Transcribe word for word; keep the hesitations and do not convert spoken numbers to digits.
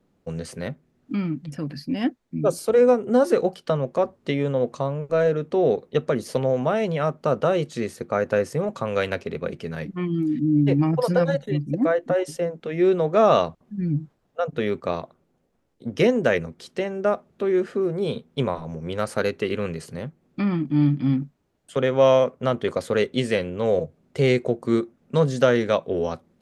んですね。うん、そうですね。うまあん。それがなぜ起きたのかっていうのを考えると、やっぱりその前にあった第一次世界大戦を考えなければいけない。うん、うん、で、まあ、このつながっ第一次世てますね。界大戦というのが、うん。なんというか、現代の起点だというふうに今はもう見なされているんですね。うん、うん、それは、なんというか、それ以前の帝国の時代が終わっ